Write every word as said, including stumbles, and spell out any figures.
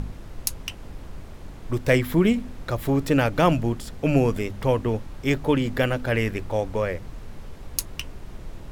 Rutaifuri kabuti na gumboots umuthi tondu ikuringana Karithi Kongoe.